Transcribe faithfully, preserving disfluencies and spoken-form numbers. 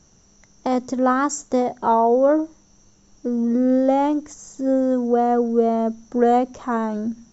At last the hour lengths were broken.